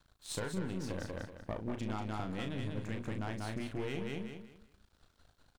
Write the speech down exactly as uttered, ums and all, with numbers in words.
Certainly, sir. But would you not come in and have a drink of nice sweet whey?